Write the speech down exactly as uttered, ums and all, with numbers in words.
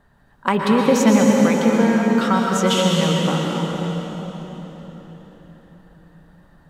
I do this in a regular composition notebook.